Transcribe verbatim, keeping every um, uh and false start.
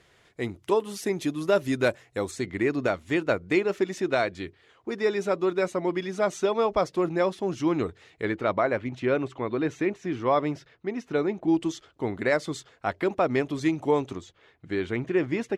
Em todos os sentidos da vida, é o segredo da verdadeira felicidade. O idealizador dessa mobilização é o pastor Nelson Júnior. Ele trabalha há vinte anos com adolescentes e jovens, ministrando em cultos, congressos, acampamentos e encontros. Veja a entrevista